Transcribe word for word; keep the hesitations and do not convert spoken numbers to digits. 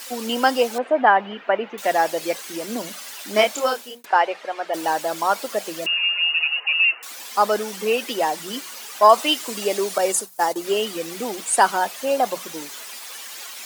ನಿಮಗೆ ಹೊಸದಾಗಿ ಪರಿಚಿತರಾದ ವ್ಯಕ್ತಿಯನ್ನು ನೆಟ್ವರ್ಕಿಂಗ್ ಕಾರ್ಯಕ್ರಮದಲ್ಲಾದ ಮಾತುಕತೆಯನ್ನು ಅವರು ಭೇಟಿಯಾಗಿ ಕಾಫಿ ಕುಡಿಯಲು ಬಯಸುತ್ತಾರೆಯೇ ಎಂದು ಸಹ ಕೇಳಬಹುದು.